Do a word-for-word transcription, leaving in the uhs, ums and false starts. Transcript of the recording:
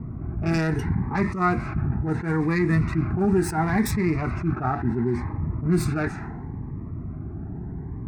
And I thought, what better way than to pull this out. I actually have two copies of this. And this is actually